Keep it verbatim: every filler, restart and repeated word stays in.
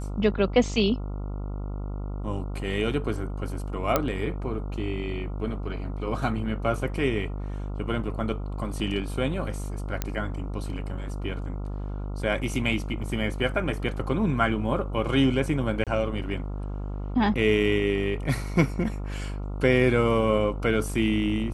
Yo creo que sí. Ok, oye, pues, es- pues es probable, ¿eh? Porque, bueno, por ejemplo, a mí me pasa que yo, por ejemplo, cuando concilio el sueño, es, es prácticamente imposible que me despierten. O sea, y si me, dispi- si me despiertan, me despierto con un mal humor horrible si no me han dejado dormir bien. Ah, Eh... Pero, pero sí,